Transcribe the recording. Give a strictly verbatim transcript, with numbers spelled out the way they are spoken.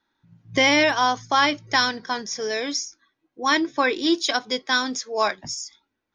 There are five town councillors, one for each of the town's wards.